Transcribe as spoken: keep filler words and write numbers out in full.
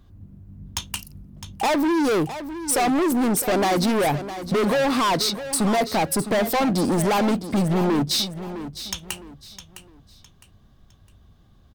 Every year, some Muslims for Nigeria dey go Hajj to Mecca to perform the Islamic pilgrimage.